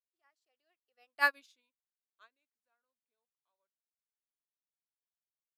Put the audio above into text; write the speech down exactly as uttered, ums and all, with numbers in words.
ह्या शेड्युल्ड इव्हेंटा विशीं आनीक जाणून घेवंक आवडटा.